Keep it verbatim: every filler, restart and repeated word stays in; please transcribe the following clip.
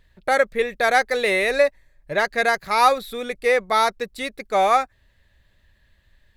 water फिल्टरक लेल रखरखाव शुल्कके बातचीत क